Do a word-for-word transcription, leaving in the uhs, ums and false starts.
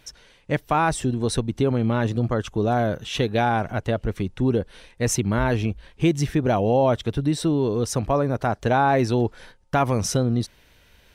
É fácil de você obter uma imagem de um particular, chegar até a prefeitura, essa imagem, redes de fibra ótica, tudo isso São Paulo ainda está atrás ou está avançando nisso?